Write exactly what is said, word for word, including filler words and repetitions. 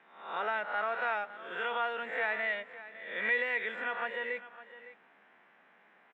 అలా తర్వాత హుజురాబాద్ నుంచి ఆయన ఎమ్మెల్యే గెలిచిన పంచాలి